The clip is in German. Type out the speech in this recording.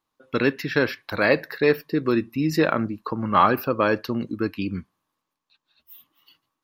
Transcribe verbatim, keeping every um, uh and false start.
britischer Streitkräfte wurde diese an die Kommunalverwaltung übergeben.